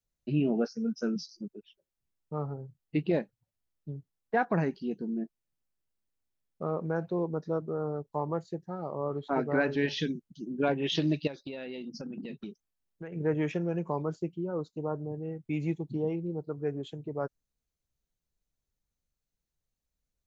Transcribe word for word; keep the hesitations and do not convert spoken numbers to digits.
नहीं होगा civil services में कुछ। हाँ हाँ। ठीक है। हम्म। क्या पढ़ाई की है तुमने? अ, मैं तो मतलब कॉमर्स से था और उसके हाँ, बाद ग्रेजुएशन। ग्रेजुएशन में क्या किया है या इन सब में क्या किया? मैं ग्रेजुएशन मैंने कॉमर्स से किया। उसके बाद मैंने पीजी तो किया ही नहीं, मतलब ग्रेजुएशन के बाद